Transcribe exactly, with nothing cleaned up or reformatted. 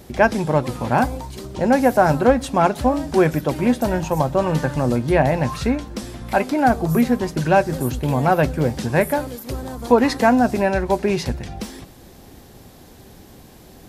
την πρώτη φορά, ενώ για τα Android smartphone που επιτοπλίστων ενσωματώνουν τεχνολογία Εν Εφ Σι, αρκεί να ακουμπήσετε στην πλάτη τους τη μονάδα Κιου εξ δέκα χωρίς καν να την ενεργοποιήσετε.